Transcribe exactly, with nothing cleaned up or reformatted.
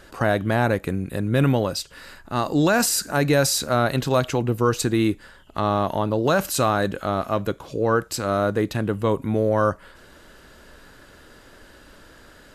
pragmatic and, and minimalist. Uh, less, I guess, uh, intellectual diversity uh, on the left side uh, of the court. Uh, they tend to vote more